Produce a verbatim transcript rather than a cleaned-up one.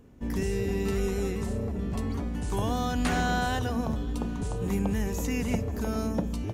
போனாலும் நின்னு சிரிக்கும்